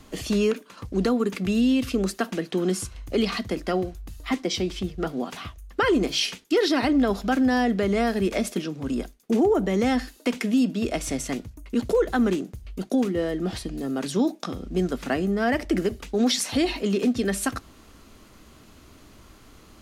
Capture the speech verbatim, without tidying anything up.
كثير ودور كبير في مستقبل تونس اللي حتى التو حتى شيء فيه ما هو واضح. ما عليناش، يرجع علمنا وخبرنا البلاغ رئاسة الجمهورية، وهو بلاغ تكذيبي أساسا. يقول أمرين، يقول المحسن مرزوق بن ظفرين راك تكذب ومش صحيح اللي أنت نسقت